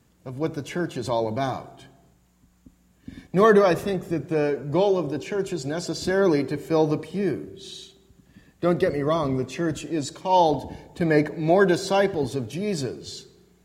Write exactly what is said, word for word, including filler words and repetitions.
of what the church is all about. Nor do I think that the goal of the church is necessarily to fill the pews. Don't get me wrong, the church is called to make more disciples of Jesus